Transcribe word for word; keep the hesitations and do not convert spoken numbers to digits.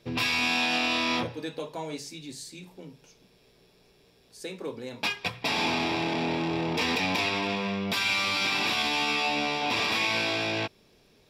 Vai poder tocar um A C D C com... sem problema.